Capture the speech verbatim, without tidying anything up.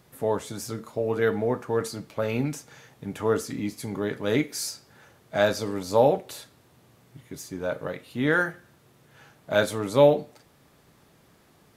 forces the cold air more towards the plains and towards the eastern Great Lakes. As a result, you can see that right here. As a result,